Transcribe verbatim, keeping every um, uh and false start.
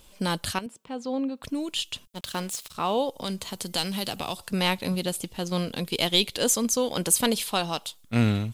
einer Transperson geknutscht, einer Transfrau, und hatte dann halt aber auch gemerkt, irgendwie, dass die Person irgendwie erregt ist und so. Und das fand ich voll hot. Mhm.